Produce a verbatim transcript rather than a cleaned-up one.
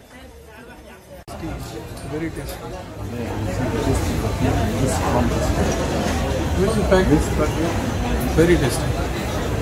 Very tasty. Yeah, this one. This packet. Very tasty.